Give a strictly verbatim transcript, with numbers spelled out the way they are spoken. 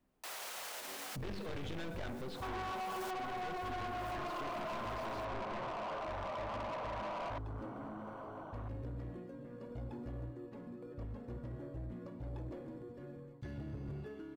This original campus school